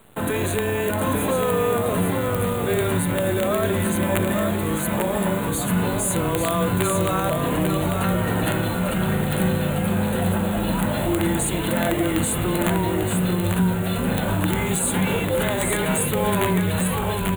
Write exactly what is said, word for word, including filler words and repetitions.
Tem jeito, meus melhores, melhores momentos são ao teu lado, meu lado. Por isso entregue eu estou, por isso entregue eu estou.